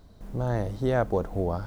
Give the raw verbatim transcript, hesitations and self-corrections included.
ไม่เหี้ยปวดหัว